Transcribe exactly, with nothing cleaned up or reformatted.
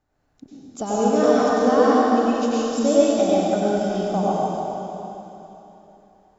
Zarina Abdullah, Mimi Tuesday and Ng Teng Fong.